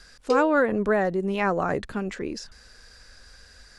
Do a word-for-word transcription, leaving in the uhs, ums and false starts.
Flour and bread in the Allied countries.